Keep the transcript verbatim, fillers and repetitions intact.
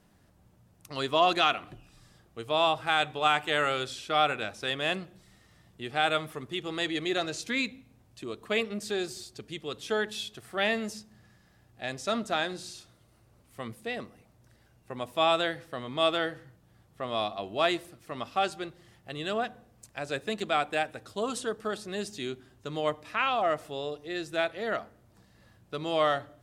We've all got them. We've all had black arrows shot at us, amen? You've had them from people maybe you meet on the street, to acquaintances, to people at church, to friends, and sometimes from family, from a father, from a mother, from a, a wife, from a husband. And you know what? As I think about that, the closer a person is to you, the more powerful is that arrow. The more